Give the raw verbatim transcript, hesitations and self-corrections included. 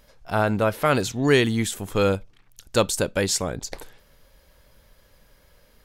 and I found it's really useful for dubstep bass lines.